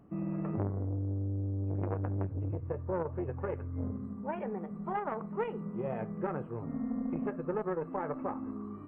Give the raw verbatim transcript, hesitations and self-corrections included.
She just said four oh three to Craven. Wait a minute, four oh three? Yeah, Gunner's room. She said to deliver it at five o'clock.